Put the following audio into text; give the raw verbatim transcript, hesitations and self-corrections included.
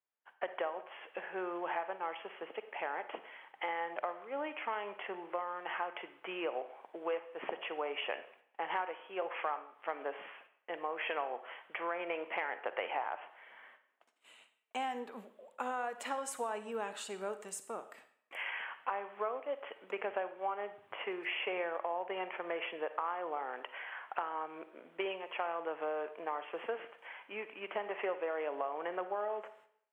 adults who have a narcissistic parent and are really trying to learn how to deal with the situation and how to heal from, from this emotional, draining parent that they have. And uh, tell us why you actually wrote this book. I wrote it because I wanted to share all the information that I learned. Um, being a child of a narcissist, you, you tend to feel very alone in the world.